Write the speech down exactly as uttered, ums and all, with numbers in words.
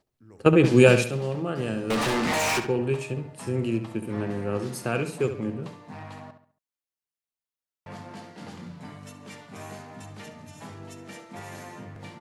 Tabii, bu yaşta normal yani. Zaten küçük olduğu için sizin gidip götürmeniz lazım. Servis yok muydu?